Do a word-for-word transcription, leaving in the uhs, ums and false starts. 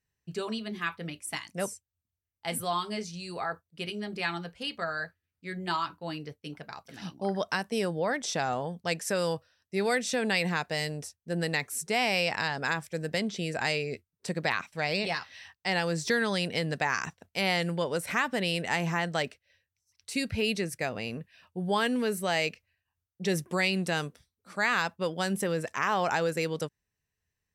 You don't even have to make sense. Nope. As long as you are getting them down on the paper, you're not going to think about them anymore. Well, at the award show, like, so the award show night happened. Then the next day, um, after the benchies, I took a bath, right? Yeah. And I was journaling in the bath. And what was happening, I had like two pages going. One was like just brain dump crap. But once it was out, I was able to